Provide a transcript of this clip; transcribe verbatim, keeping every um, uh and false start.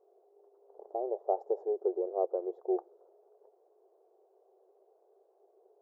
Find the fastest way to Lianhua Primary School.